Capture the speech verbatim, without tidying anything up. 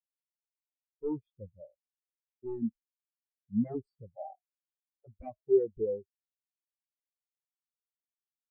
first of all, and most of all, the Buffalo Bills